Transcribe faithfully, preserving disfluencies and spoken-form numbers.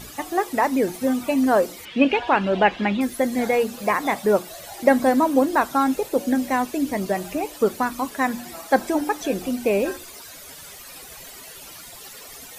Đắk Lắk đã biểu dương khen ngợi những kết quả nổi bật mà nhân dân nơi đây đã đạt được, đồng thời mong muốn bà con tiếp tục nâng cao tinh thần đoàn kết vượt qua khó khăn, tập trung phát triển kinh tế,